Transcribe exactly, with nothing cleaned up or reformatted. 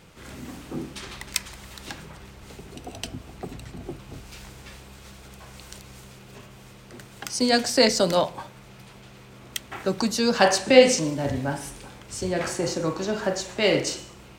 新約聖書のろくじゅうはちページになります。新約聖書ろくじゅうはちページ、